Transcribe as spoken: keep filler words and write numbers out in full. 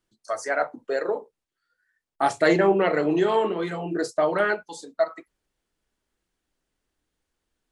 pasear a tu perro, hasta ir a una reunión o ir a un restaurante o sentarte